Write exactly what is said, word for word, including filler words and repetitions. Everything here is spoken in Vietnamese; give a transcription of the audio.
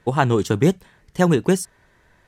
Hà Nội cho biết, theo nghị quyết